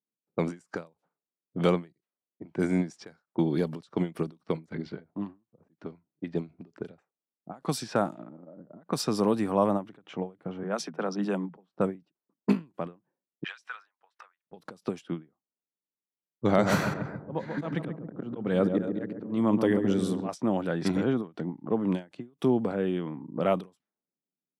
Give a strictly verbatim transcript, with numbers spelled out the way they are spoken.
som získal veľmi intenzívny vzťah ku jablčkovým produktom, takže mm. asi to idem doteraz. A ako si sa, ako sa zrodí v hlave napríklad človeka, že ja si teraz idem postaviť, pardon, že ja si teraz idem postaviť podcastové štúdio. Lebo napríklad, akože dobre, ja, ja, ja keď to vnímam tak akože z vlastného hľadiska, mm-hmm. že to, tak robím nejaký YouTube, hej, rád